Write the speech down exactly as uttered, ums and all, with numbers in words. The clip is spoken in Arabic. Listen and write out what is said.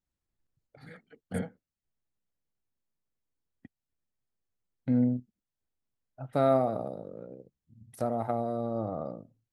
مم. ف بصراحة